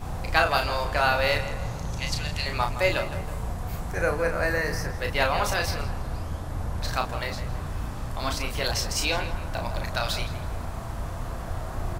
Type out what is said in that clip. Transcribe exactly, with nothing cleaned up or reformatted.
Cálvano cada vez suele tener más pelo. Pero bueno, él es especial. Vamos a ver si es japonés. Vamos a iniciar la sesión. Estamos conectados, sí.